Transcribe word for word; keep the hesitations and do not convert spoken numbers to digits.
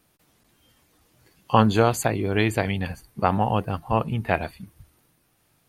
آنجا سیارهی زمین است و ما آدمها این طرفیم.